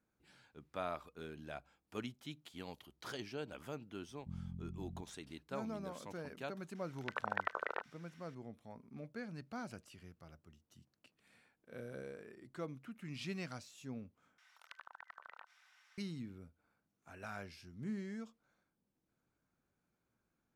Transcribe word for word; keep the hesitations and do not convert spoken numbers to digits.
par euh, la politique qui entre très jeune, à vingt-deux ans, euh, au Conseil d'État non, en non, mille neuf cent trente-quatre. Non, non, permettez-moi de vous reprendre. Permettez-moi de vous reprendre. Mon père n'est pas attiré par la politique. Euh, comme toute une génération arrive à l'âge mûr,